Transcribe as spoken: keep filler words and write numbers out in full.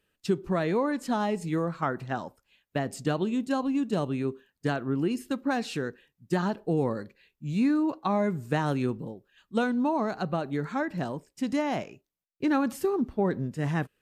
to prioritize your heart health. That's w w w dot release the pressure dot org. You are valuable. Learn more about your heart health today. You know, it's so important to have